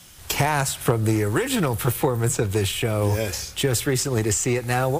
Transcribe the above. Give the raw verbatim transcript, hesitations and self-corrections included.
cast from the original performance of this show yes. just recently to see it now.